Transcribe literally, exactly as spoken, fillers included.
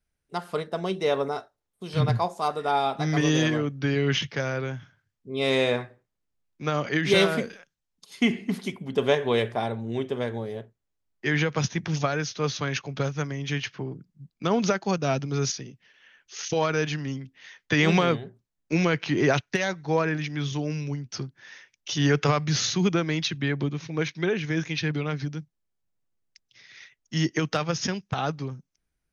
na frente da mãe dela, na, sujando a calçada da, da casa Meu dela. Deus, cara. É. Não, eu E aí eu já, fiquei, fiquei com muita vergonha, cara, muita vergonha. eu já passei por várias situações completamente, tipo, não desacordado, mas assim, fora de mim. Tem uma, Uhum. uma que até agora eles me zoam muito, que eu tava absurdamente bêbado. Foi uma das primeiras vezes que a gente bebeu na vida. E eu tava sentado.